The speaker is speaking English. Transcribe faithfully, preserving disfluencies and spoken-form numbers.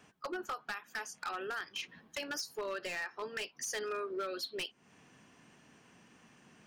Open for breakfast or lunch, famous for their homemade cinnamon rolls made